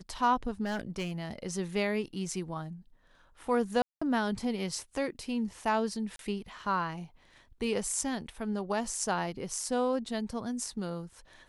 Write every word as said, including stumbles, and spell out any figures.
The top of Mount Dana is a very easy one, for though the mountain is thirteen thousand feet high, the ascent from the west side is so gentle and smooth